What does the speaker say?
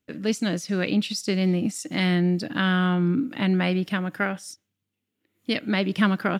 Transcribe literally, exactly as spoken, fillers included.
listeners who are interested in this and um, and maybe come across, yeah, maybe come across